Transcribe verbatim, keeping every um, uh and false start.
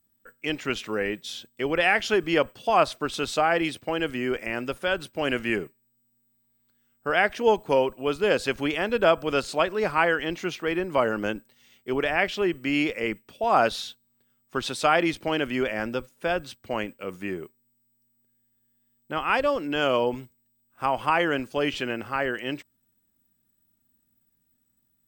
interest rates, it would actually be a plus for society's point of view and the Fed's point of view. Her actual quote was this: if we ended up with a slightly higher interest rate environment, it would actually be a plus for society's point of view and the Fed's point of view. Now, I don't know how higher inflation and higher interest